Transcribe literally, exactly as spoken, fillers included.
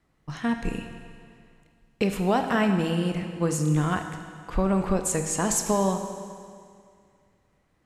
happy. If what I made was not quote-unquote successful,